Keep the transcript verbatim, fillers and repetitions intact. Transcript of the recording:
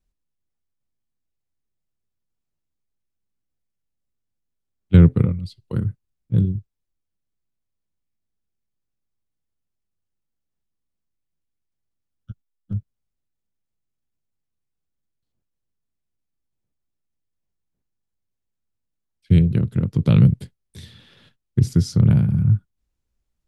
Claro, pero no se puede. El, sí, yo creo totalmente. Esta es una,